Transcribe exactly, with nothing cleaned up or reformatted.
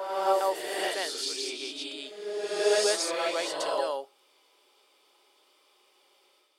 Health Defense, U S Right to Know.